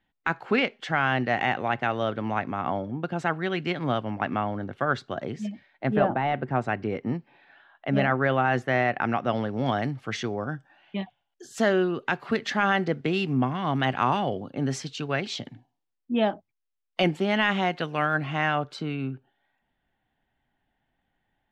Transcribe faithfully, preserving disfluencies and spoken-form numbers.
I quit trying to act like I loved them like my own because I really didn't love them like my own in the first place Yeah. and felt Yeah. bad because I didn't. And then I Yeah. realized that I'm not the only one for sure. Yeah. So I quit trying to be mom at all in the situation. Yeah. And then I had to learn how to